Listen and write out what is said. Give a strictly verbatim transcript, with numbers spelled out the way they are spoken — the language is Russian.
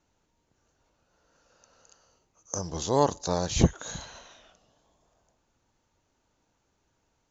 обзор тачек